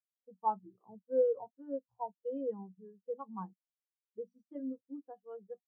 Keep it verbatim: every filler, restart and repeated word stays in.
coupable. On peut on peut se tromper et on peut c'est normal. Le système nous pousse à choisir